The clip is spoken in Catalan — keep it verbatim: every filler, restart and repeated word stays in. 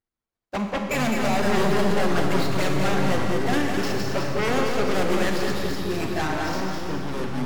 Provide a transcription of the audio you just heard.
Tampoc eren clars els del mateix terme, etcètera, i s'especula sobre diverses possibilitats.